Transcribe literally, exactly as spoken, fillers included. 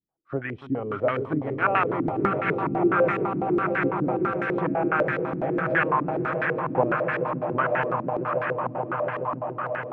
for these shows. I was thinking, ah, maybe we should do this.